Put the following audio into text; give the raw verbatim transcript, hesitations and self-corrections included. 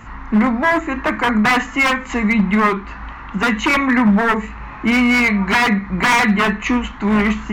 Любовь — это когда сердце ведет. Зачем любовь? Или гадят, чувствуешь